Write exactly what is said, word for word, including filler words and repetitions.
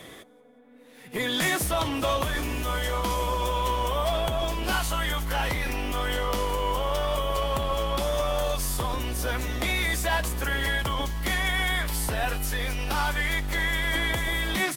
І лісом, долиною, нашою країною, сонце, місяць, три дубки, в серці навіки.